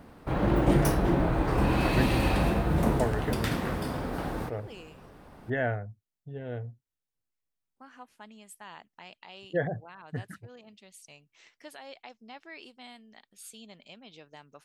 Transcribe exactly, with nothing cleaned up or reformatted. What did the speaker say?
I went to Oregon. So, Really? yeah, yeah, Well, how funny is that? I, I, yeah. wow, that's really interesting. Because I, I've never even seen an image of them before.